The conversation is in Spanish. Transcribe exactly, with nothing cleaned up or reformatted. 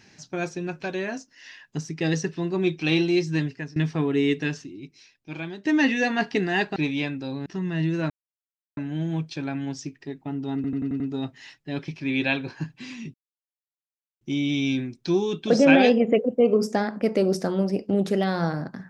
para hacer unas tareas, así que a veces pongo mi playlist de mis canciones favoritas y pero realmente me ayuda más que nada cuando escribiendo. Esto me ayuda mucho la música cuando ando, tengo que escribir algo. Y tú, tú Oye, me sabes, dijiste que te gusta, que te gusta musi- mucho la,